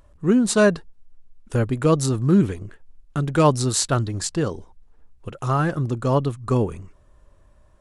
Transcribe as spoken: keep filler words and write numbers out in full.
Rune said, "There be gods of moving, and gods of standing still, but I am the god of going."